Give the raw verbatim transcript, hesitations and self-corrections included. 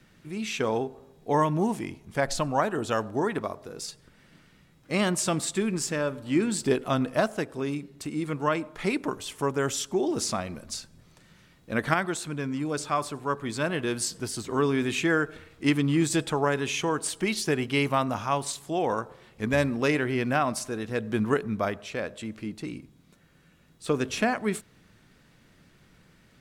T V show or a movie. In fact, some writers are worried about this. And some students have used it unethically to even write papers for their school assignments. And a congressman in the U S House of Representatives, this is earlier this year, even used it to write a short speech that he gave on the House floor, and then later he announced that it had been written by Chat G P T. So the chat ref-